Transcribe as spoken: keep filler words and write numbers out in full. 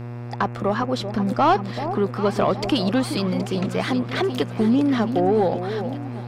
앞으로 하고 싶은 것, 그리고 그것을 어떻게 이룰 수 있는지 이제 한, 함께 고민하고